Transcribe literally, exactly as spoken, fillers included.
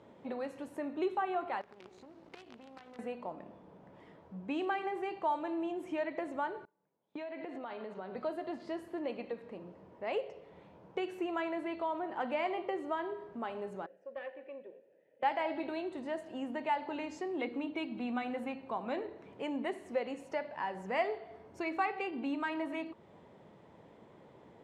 do is to simplify your calculation, take b minus a common. B minus a common means here it is one, here it is minus one, because it is just the negative thing, right? Take c minus a common, again it is one, minus one. So that you can do. That I will be doing to just ease the calculation. Let me take b minus a common in this very step as well. So if I take b minus a